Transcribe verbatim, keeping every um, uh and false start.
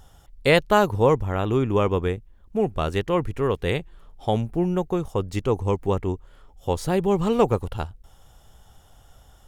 এটা ঘৰ ভাড়ালৈ লোৱাৰ বাবে মোৰ বাজেটৰ ভিতৰতে সম্পূৰ্ণকৈ সজ্জিত ঘৰ পোৱাটো সঁচাই বৰ ভাল লগা কথা।